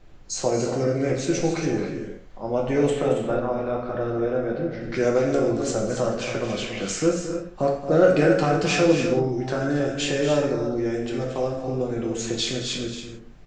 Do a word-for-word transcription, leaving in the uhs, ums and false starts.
Saydıklarının hepsi çok iyi. Ama diyorsan ben hala karar veremedim. Çünkü ya ben de burada seninle tartışırım açıkçası. Hatta gel tartışalım. Bu bir tane şey vardı. Bu yayıncılar falan kullanıyordu. Bu seçim için.